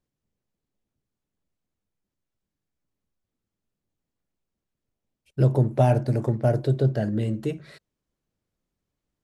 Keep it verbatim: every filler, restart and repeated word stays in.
Lo comparto, lo comparto totalmente.